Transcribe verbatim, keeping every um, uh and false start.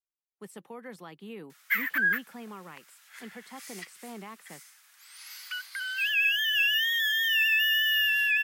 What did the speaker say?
With supporters like you, we can reclaim our rights and protect and expand access